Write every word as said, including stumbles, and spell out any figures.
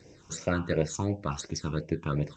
ce sera intéressant parce que ça va te permettre